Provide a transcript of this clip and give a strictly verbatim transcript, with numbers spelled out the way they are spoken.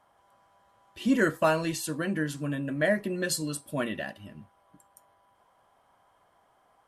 Peter finally surrenders when an American missile is pointed at him.